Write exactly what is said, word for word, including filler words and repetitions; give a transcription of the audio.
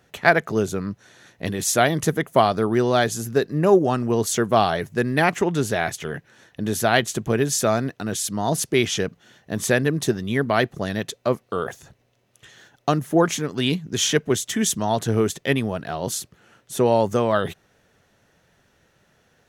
cataclysm, and his scientific father realizes that no one will survive the natural disaster and decides to put his son on a small spaceship and send him to the nearby planet of Earth. Unfortunately, the ship was too small to host anyone else, so although our